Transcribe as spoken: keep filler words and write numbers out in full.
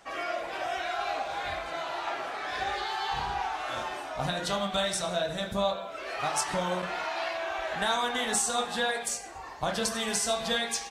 I heard drum and bass, I heard hip hop, that's cool. Now I need a subject, I just need a subject.